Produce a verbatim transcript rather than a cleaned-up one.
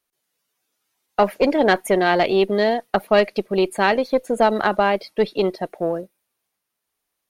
Auf internationaler Ebene erfolgt die polizeiliche Zusammenarbeit durch Interpol.